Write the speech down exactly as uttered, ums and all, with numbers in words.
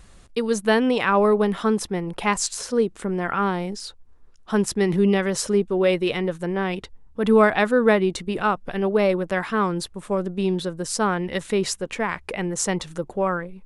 It was then the hour when huntsmen cast sleep from their eyes, huntsmen who never sleep away the end of the night, but who are ever ready to be up and away with their hounds before the beams of the sun efface the track and the scent of the quarry.